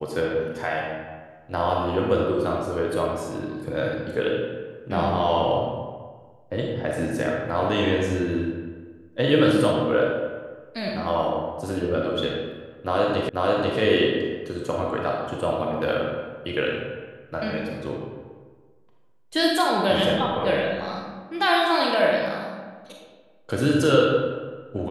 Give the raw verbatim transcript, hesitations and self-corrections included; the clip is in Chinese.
火车开，然后你原本路上是会撞死可能一个人，然后哎、欸、还是这样，然后另一边是哎、欸、原本是撞五个人，嗯，然后这是原本路线，然后你然后你可以就是转换轨道，就撞旁边的一个人，那你会怎么做？就是撞五个人撞一个人吗？那当然撞一个人啊。可是这五